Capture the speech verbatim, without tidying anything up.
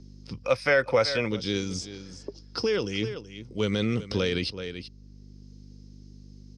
a fair question, which is clearly women played a